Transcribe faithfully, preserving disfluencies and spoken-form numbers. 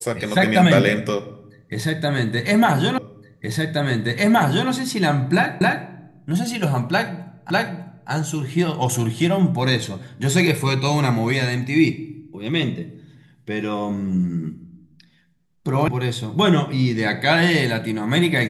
que no tenían Exactamente, talento. exactamente. Es más, yo no, exactamente. Es más, yo no sé si la Unplugged, Unplugged- no sé si los Unplugged, Unplugged han surgido o surgieron por eso. Yo sé que fue toda una movida de M T V, obviamente, pero mm, probablemente por eso. Bueno, y de acá de Latinoamérica,